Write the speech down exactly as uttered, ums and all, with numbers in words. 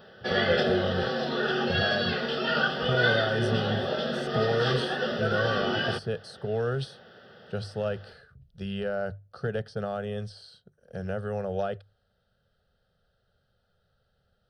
polarizing scores, you know, opposite scores, just like the uh, critics and audience and everyone alike